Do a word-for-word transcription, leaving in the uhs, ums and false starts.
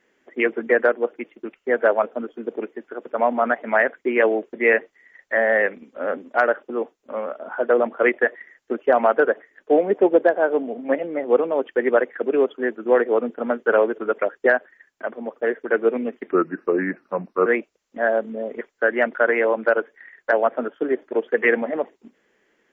یو ځل بیا دا وکړي چې ترکیه د افغانستان د سولې د پروسې څخه په تمام معنا حمایت کوي او په دې اړه خپلو هر ډول همکارۍ ته ترکیه آماده ده. په عمومي توګه دغه مهم محورونه چې په دې باره کې خبرې وشولې د دواړو هېوادونو ترمنځ د روابطو د پراختیا په مختلفو ډګرونو کې په دفاعي همکارۍ، اقتصادي همکارۍ او همدارس د افغانستان د سولې پروسه ډېره مهمه